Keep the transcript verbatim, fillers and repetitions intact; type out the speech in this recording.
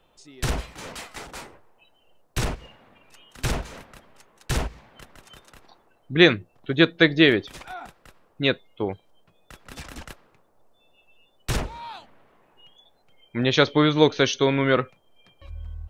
See you. Блин, тут где-то Т девять. Нету. Мне сейчас повезло, кстати, что он умер